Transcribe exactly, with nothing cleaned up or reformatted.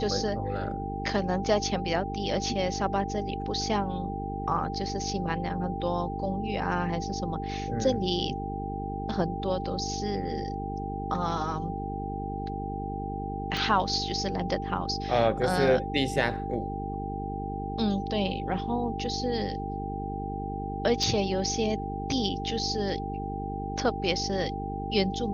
就是可能价钱比较低，而且沙巴这里不像啊、呃，就是西马那样很多公寓啊还是什么，嗯、这里很多都是啊、呃、house， 就是 landed house， 哦，就是地下屋。呃、嗯，对，然后就是，而且有些地就是，特别是原住